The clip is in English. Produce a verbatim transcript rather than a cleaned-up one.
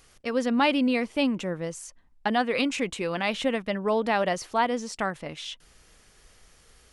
It was a mighty near thing, Jervis. Another inch or two and I should have been rolled out as flat as a starfish.